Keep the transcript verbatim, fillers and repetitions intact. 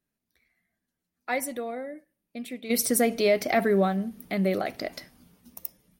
Isidore introduced his idea to everyone, and they liked it.